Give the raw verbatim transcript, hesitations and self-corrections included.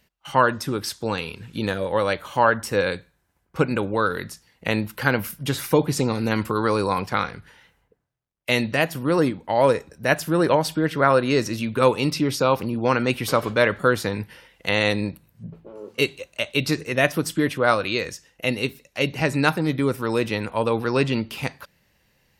hard to explain, you know, or like hard to put into words, and kind of just focusing on them for a really long time. And that's really all it, that's really all spirituality is, is you go into yourself and you want to make yourself a better person. And it, it just, that's what spirituality is. And if it has nothing to do with religion, although religion can,